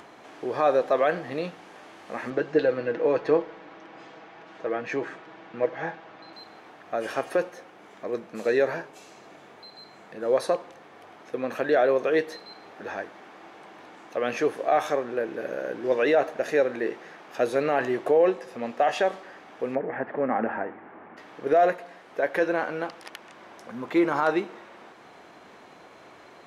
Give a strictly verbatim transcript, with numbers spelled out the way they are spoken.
وهذا طبعا هني راح نبدله من الاوتو. طبعا شوف المربحة هذه خفت، نرد نغيرها الى وسط ثم نخليها على وضعية الهاي. طبعا شوف اخر الوضعيات الاخيرة اللي خزناها اللي كولد ثمانية عشر، والمروحة تكون على هاي. وبذلك تأكدنا ان الماكينة هذه